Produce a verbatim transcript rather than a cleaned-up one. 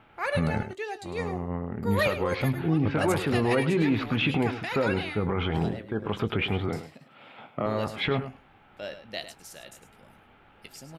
I didn't have to do that to you. Не согласен. Несогласие вы выводили исключительно из социальных соображений. Я просто точно знаю. А, все?